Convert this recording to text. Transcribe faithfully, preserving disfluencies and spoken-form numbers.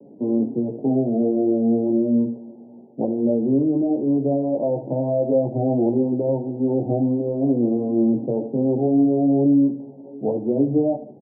ينفقون والذين إذا أصابهم البغي هم ينتصرون وجزاء